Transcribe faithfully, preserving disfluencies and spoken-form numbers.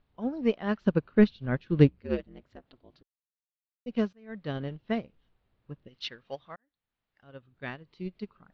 Only the acts of a Christian are truly good and acceptable to God, because they are done in faith, with a cheerful heart, out of gratitude to Christ.